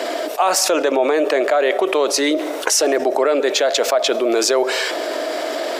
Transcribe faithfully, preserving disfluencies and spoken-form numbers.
astfel de momente în care cu toții să ne bucurăm de ceea ce face Dumnezeu